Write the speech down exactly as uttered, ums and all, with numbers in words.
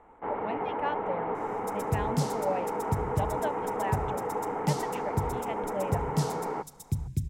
When they got there, they found the boy doubled up with laughter at the trick he had played on them.